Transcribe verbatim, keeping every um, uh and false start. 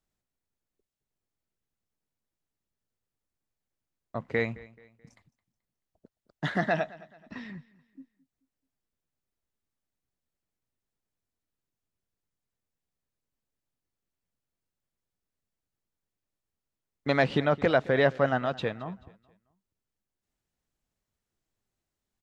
Ok. Me imagino que la feria fue en la noche, ¿no?